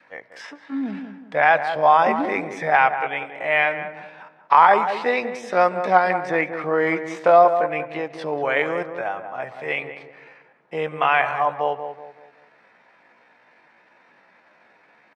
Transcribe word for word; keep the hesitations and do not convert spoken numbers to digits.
That's why things happening, and I think sometimes they create stuff and it gets away with them. I think, in my humble